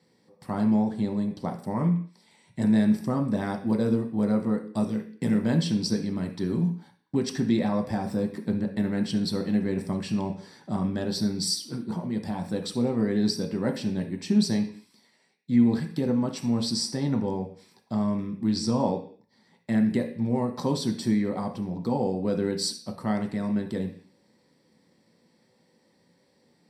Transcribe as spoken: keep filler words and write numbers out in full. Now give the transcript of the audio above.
primal healing platform. And then from that, whatever, whatever other interventions that you might do, which could be allopathic interventions or integrative functional um, medicines, homeopathics, whatever it is, that direction that you're choosing, you will get a much more sustainable um, result and get more closer to your optimal goal, whether it's a chronic ailment, getting